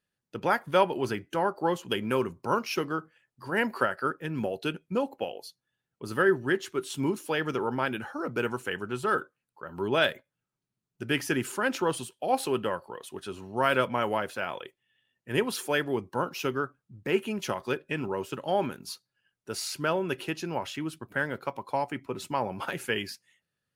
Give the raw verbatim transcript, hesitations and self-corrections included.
The Black Velvet was a dark roast with a note of burnt sugar, graham cracker, and malted milk balls. It was a very rich but smooth flavor that reminded her a bit of her favorite dessert, creme brulee. The Big City French roast was also a dark roast, which is right up my wife's alley. And it was flavored with burnt sugar, baking chocolate, and roasted almonds. The smell in the kitchen while she was preparing a cup of coffee put a smile on my face.